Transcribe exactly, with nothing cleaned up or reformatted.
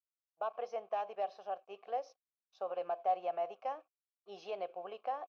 Va presentar diversos articles sobre matèria mèdica, higiene pública